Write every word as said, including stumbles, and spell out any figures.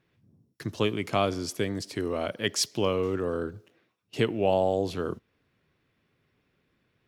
completely causes things to uh, explode or hit walls or